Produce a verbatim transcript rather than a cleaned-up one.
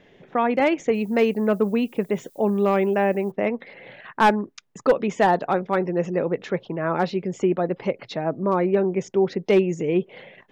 Friday, so you've made another week of this online learning thing. Um, it's got to be said, I'm finding this a little bit tricky now. As you can see by the picture, my youngest daughter Daisy